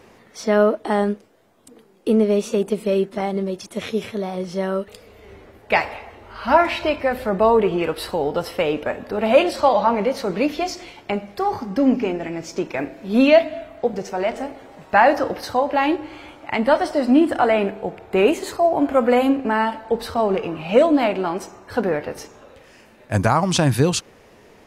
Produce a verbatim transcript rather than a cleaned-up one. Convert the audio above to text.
Zo um, in de wc te vapen en een beetje te giechelen en zo. Kijk, hartstikke verboden hier op school, dat vapen. Door de hele school hangen dit soort briefjes en toch doen kinderen het stiekem. Hier op de toiletten, buiten op het schoolplein. En dat is dus niet alleen op deze school een probleem, maar op scholen in heel Nederland gebeurt het. En daarom zijn veel